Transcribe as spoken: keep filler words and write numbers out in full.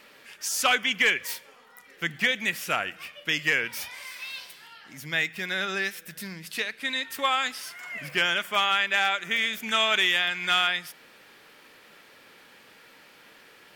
So be good. For goodness sake, be good. He's making a list, he's checking it twice. He's going to find out who's naughty and nice.